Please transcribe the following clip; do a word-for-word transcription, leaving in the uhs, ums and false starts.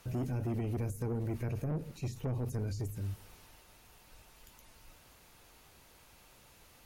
Adi begira zegoen bitartean, txistua jotzen hasi zen.